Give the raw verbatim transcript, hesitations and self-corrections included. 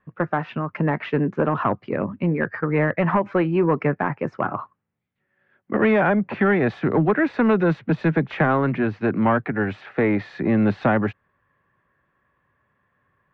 professional connections that'll help you in your career, and hopefully you will give back as well. Maria, I'm curious, what are some of the specific challenges that marketers face in the cyber